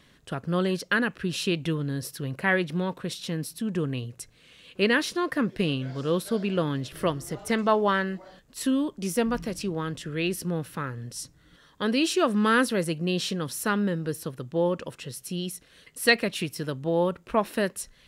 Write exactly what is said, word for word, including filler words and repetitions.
to acknowledge and appreciate donors to encourage more Christians to donate. A national campaign would also be launched from September first to December thirty-first to raise more funds. On the issue of mass resignation of some members of the Board of Trustees, Secretary to the Board, Prophet,